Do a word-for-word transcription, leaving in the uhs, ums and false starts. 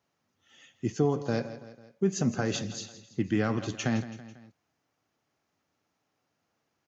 He thought that, with some patience, he'd be able to transfer